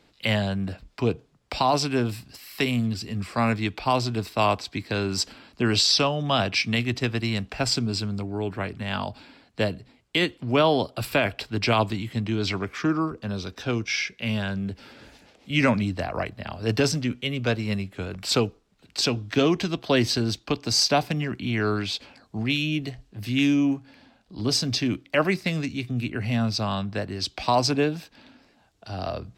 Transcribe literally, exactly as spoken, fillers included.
and put positive things in front of you, positive thoughts, because there is so much negativity and pessimism in the world right now that it will affect the job that you can do as a recruiter and as a coach, and you don't need that right now. It doesn't do anybody any good. So, so go to the places, put the stuff in your ears, read, view, listen to everything that you can get your hands on that is positive. Uh,